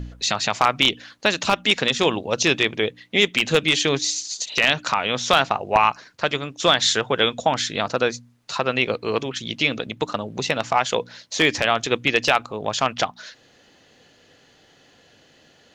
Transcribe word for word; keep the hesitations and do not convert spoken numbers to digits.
想想发币，但是它币肯定是有逻辑的，对不对？因为比特币是用显卡用算法挖，它就跟钻石或者跟矿石一样，它的它的那个额度是一定的，你不可能无限的发售，所以才让这个币的价格往上涨。